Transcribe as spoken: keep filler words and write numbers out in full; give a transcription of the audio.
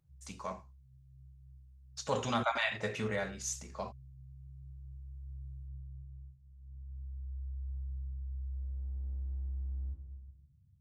realistico. Sfortunatamente più realistico.